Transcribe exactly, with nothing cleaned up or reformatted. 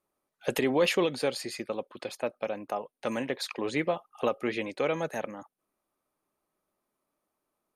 Atribueixo l'exercici de la potestat parental de manera exclusiva a la progenitora materna.